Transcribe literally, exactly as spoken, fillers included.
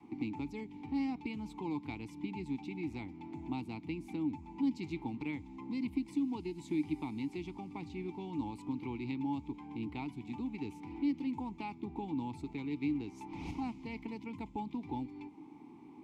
Bem fazer é apenas colocar as pilhas e utilizar. Mas atenção, antes de comprar, verifique se o modelo do seu equipamento seja compatível com o nosso controle remoto. Em caso de dúvidas, entre em contato com o nosso Televendas. A Tec Eletrônica ponto com.